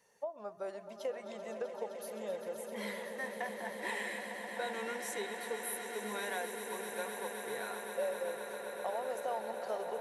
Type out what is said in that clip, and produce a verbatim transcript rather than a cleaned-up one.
Ama böyle bir kere giydiğinde kopsun yakası. Ben onun şeyini çok sıktım o herhalde. O yüzden koptu ya. Evet. Ama mesela onun kalıbı